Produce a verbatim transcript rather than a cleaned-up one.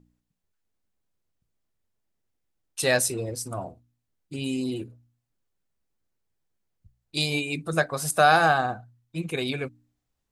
Sí, así es, no. Y, y pues la cosa está increíble.